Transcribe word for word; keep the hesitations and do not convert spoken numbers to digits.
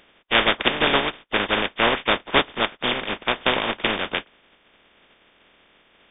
Er war kinderlos, denn seine Frau starb kurz nach ihm in Passau am Kinderbett.